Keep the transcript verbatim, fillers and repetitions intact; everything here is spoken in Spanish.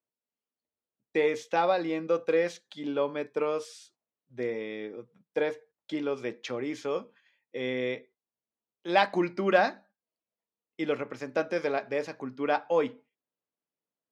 te está valiendo tres kilómetros de, tres kilos de chorizo, eh, la cultura y los representantes de, la, de esa cultura hoy.